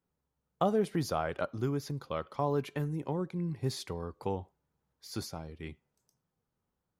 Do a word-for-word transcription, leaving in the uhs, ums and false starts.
Others reside at Lewis and Clark College and the Oregon Historical Society.